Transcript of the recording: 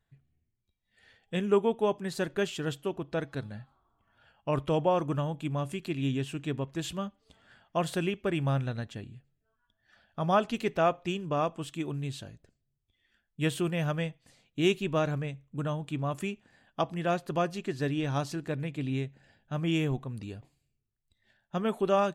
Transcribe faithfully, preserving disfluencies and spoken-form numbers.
ان لوگوں کو اپنے سرکش رستوں کو ترک کرنا ہے اور توبہ اور گناہوں کی معافی کے لیے یسوع کے بپتسمہ اور صلیب پر ایمان لانا چاہیے۔ اعمال کی کتاب تین باب اس کی انیس آیت۔ یسوع نے ہمیں ایک ہی بار ہمیں گناہوں کی معافی اپنی راست بازی کے ذریعے حاصل کرنے کے لیے ہمیں یہ حکم دیا۔ ہمیں خدا